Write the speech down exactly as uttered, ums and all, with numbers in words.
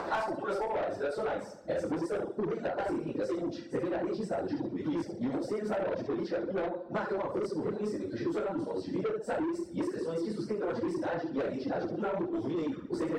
As culturas populares tradicionais. Essa posição, o rei da Taça Henrique segundo, Secretaria de Estado de Cultura e Turismo e o Conselho Estadual de Política Cultural marcam o avanço no reconhecimento institucional dos modos de vida, saberes e expressões que sustentam a diversidade e a identidade cultural do povo mineiro.